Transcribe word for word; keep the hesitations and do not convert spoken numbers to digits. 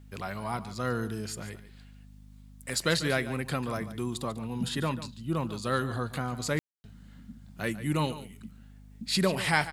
They're like, oh, I deserve this. Like, especially like when it comes to like dudes talking to women, she don't. You don't deserve her conversation. Like you don't. She don't have